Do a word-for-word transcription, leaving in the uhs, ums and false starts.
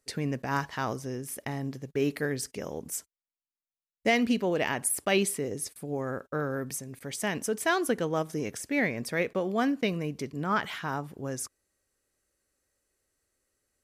between the bathhouses and the bakers' guilds. Then people would add spices for herbs and for scent. So it sounds like a lovely experience, right? But one thing they did not have was